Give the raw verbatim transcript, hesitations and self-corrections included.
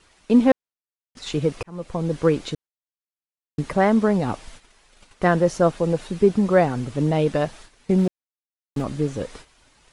In her she had come upon the breach and, clambering up, found herself on the forbidden ground of a neighbour whom she did not visit.